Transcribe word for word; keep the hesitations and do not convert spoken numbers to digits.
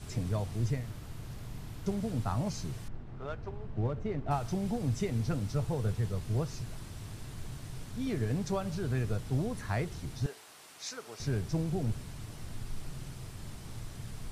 请教胡先生，中共党史和中国建啊中共建政之后的这个国史啊，一人专制的这个独裁体制，是不是中共